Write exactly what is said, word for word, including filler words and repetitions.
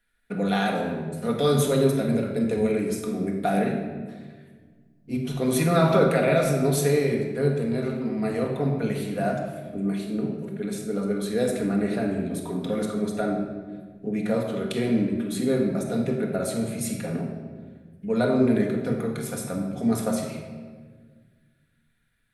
volar o sobre todo en sueños también de repente vuelo y es como muy padre. Y pues conducir un auto de carreras, no sé, debe tener mayor complejidad, me imagino, porque las- de las velocidades que manejan y los controles, cómo están ubicados, pues requieren inclusive bastante preparación física, ¿no? Volar un helicóptero creo que es hasta un poco más fácil.